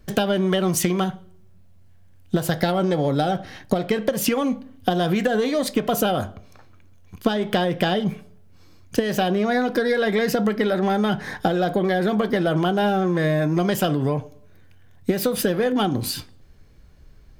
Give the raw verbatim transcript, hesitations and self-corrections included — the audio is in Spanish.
estaba en mero encima. La sacaban de volada. Cualquier presión a la vida de ellos, ¿qué pasaba? Cae, cae, cae. Se desanima. Yo no quería ir a la iglesia porque la hermana, a la congregación porque la hermana me, no me saludó. Y eso se ve, hermanos.